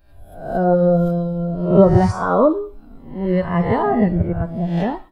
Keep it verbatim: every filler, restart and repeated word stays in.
dua belas tahun, mengalir aja dan berlipat ganda.